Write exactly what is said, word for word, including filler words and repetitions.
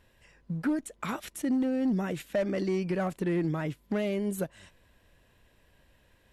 Good afternoon, my family. Good afternoon, my friends.